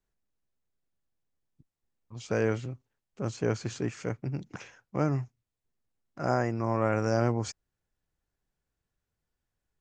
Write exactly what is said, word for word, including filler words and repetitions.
O sea, yo, so- entonces yo sí soy feo. Bueno, ay, no, la verdad me puse